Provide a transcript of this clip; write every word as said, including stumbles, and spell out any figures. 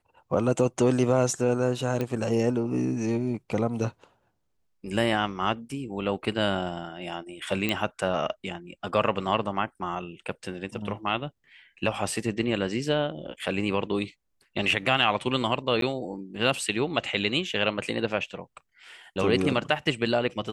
ولا تقعد تقول لي بقى اصل انا مش عارف العيال والكلام ده؟ لا يا عم عدي ولو كده. يعني خليني حتى يعني اجرب النهارده معاك مع الكابتن اللي انت مم. بتروح معاه ده. لو حسيت الدنيا لذيذه خليني برضو ايه، يعني شجعني على طول النهارده يوم بنفس اليوم، ما تحلنيش غير اما تلاقيني دافع اشتراك. لو طب لقيتني ما يلا. ارتحتش بالله عليك ما